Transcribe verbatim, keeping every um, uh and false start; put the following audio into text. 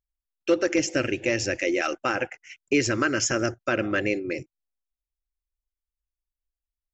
Tota aquesta riquesa que hi ha al parc és amenaçada permanentment.